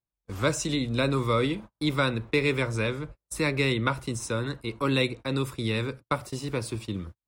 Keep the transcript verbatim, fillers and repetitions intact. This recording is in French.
Vassili Lanovoï, Ivan Pereverzev, Sergueï Martinson et Oleg Anofriev participent à ce film.